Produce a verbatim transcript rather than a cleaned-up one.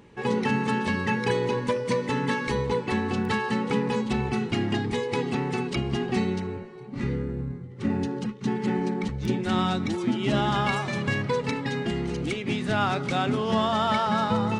Jinaguia, mi bisa kaloa,